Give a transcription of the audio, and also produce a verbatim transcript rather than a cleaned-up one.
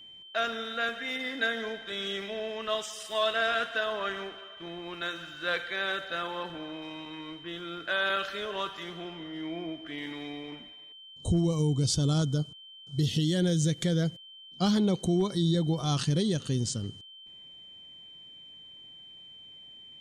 الذين يقيمون الصلاة ويؤتون الزكاة وهم بالآخرة هم يوقنون كوا أوغا صلاة بحيانا زكاة أهنا كوا إيجو آخر يقينسا